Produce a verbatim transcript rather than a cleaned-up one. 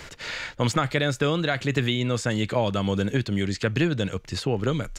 De snackade en stund, drack lite vin och sen gick Adam och den utomjordiska bruden upp till sovrummet.